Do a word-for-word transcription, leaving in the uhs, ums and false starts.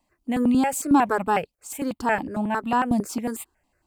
नोंनिया सिमा बारबाय, सिरिथा नङाब्ला मोनसिगोन।